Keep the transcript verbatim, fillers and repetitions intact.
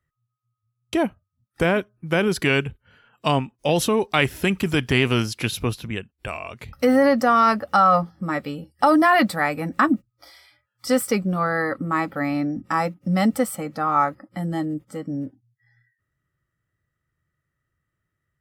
Yeah, that that is good. Um, also, I think the Deva is just supposed to be a dog. Is it a dog? Oh, might be. Oh, not a dragon. I'm just ignore my brain. I meant to say dog and then didn't.